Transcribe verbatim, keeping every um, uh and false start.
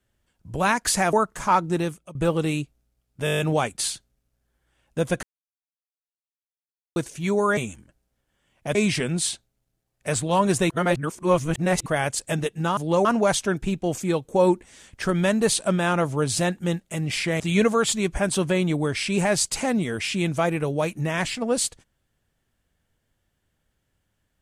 blacks have more cognitive ability than whites, that the with fewer aim at Asians, as long as they Democrats, and that non-Western people feel, quote, tremendous amount of resentment and shame. At the University of Pennsylvania, where she has tenure, she invited a white nationalist